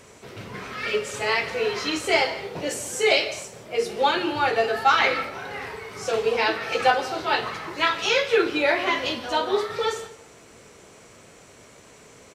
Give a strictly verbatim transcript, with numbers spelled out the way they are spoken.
Exactly. She said the six is one more than the five. So we have a doubles plus one. Now Andrew here had a doubles plus